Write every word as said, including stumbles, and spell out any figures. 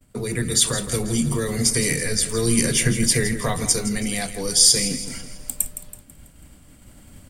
later described the wheat-growing state as really a tributary province of Minneapolis, Saint